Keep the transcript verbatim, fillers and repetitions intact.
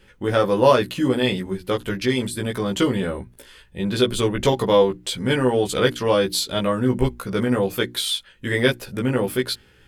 we have a live Q and A with Doctor James Di Nicolantonio. In this episode, we talk about minerals, electrolytes, and our new book, The Mineral Fix. You can get The Mineral Fix